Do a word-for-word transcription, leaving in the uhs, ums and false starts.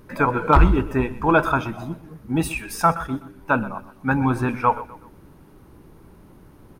Les acteurs de Paris étaient, pour la tragédie, messieurs Saint-Prix, Talma, mademoiselle Genrot.